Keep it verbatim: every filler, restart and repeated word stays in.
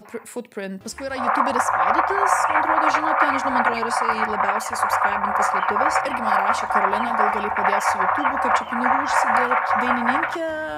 footprint. Paskui yra YouTuberis Vaidotas, man atrodo, žinote, nežinau, man atrodo, jisai labiausiai subscribintas lietuvis. Irgi man rašė, Karolina, gal gali padėti su YouTube, kaip čia pinigų užsidirbti, dainininkė.